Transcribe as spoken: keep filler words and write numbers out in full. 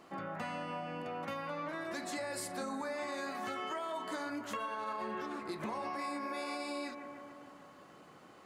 The jester with the broken crown, it won't be me.